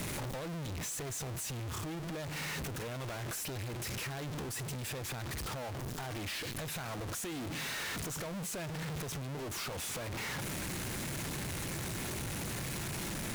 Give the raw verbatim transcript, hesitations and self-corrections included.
alle Saisonziele kübeln. Der Trainerwechsel hat keinen positiven Effekt gehabt. Er ist ein Fehler gewesen. Das Ganze, das müssen wir aufschaffen.